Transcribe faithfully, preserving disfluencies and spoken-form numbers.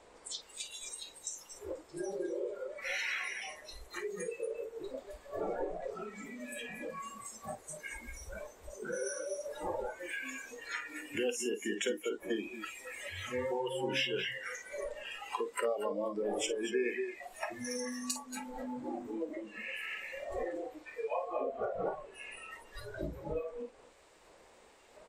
Deseti četvrti posluše kod Karla Mandarića ide.